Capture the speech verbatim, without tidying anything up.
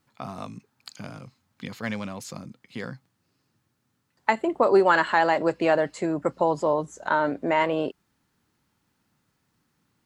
um, uh, you know, for anyone else on here? I think what we want to highlight with the other two proposals, um, Manny,